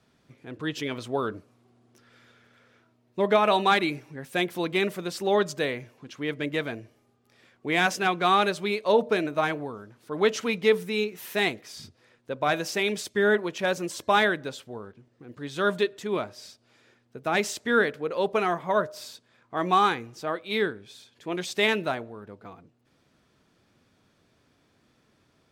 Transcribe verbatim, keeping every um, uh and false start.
and preaching of his word. Lord God Almighty, we are thankful again for this Lord's Day, which we have been given. We ask now, God, as we open thy word, for which we give thee thanks, that by the same Spirit which has inspired this word and preserved it to us, that thy Spirit would open our hearts, our minds, our ears to understand thy word, O God.